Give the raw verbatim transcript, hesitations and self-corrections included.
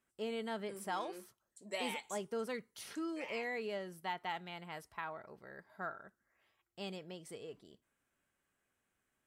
in and of itself. Mm-hmm. That. Is, like, those are two that. areas that that man has power over her. And it makes it icky.